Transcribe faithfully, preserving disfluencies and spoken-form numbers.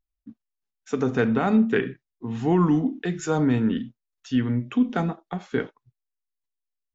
Sed atendante, volu ekzameni tiun tutan aferon.